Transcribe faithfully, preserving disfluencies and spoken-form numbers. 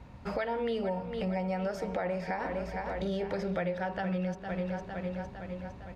mejor amigo engañando a su pareja y pues su pareja también está